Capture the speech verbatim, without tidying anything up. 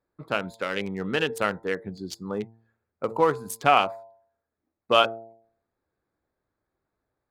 sometimes starting and your minutes aren't there consistently, of course it's tough, but